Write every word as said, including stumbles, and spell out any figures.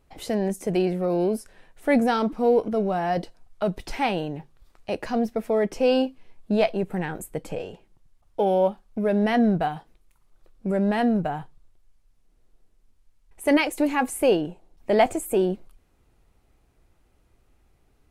exceptions to these rules. For example, the word obtain. It comes before a T, yet you pronounce the T. Or remember. Remember. So next we have C. The letter C